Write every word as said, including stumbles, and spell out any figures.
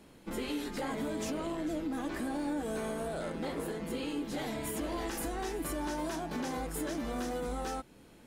D J. Got Patron in my cup. Mister D J. So turns up maximum.